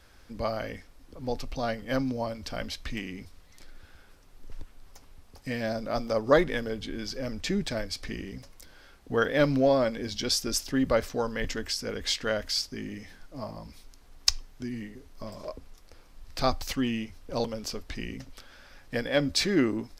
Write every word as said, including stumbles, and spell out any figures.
by multiplying M one times P. And on the right image is M two times P, where M one is just this three by four matrix that extracts the, um, the uh, top three elements of P. And M two